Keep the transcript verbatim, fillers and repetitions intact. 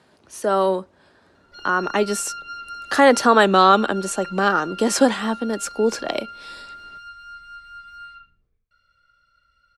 So um, I just kind of tell my mom, I'm just like, Mom, guess what happened at school today?